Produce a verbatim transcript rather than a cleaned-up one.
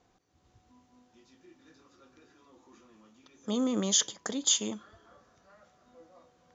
мимимишки кричи